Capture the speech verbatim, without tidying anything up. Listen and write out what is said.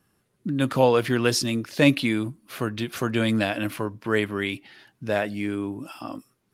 Nicole, if you're listening, thank you for do, for doing that and for bravery that you um,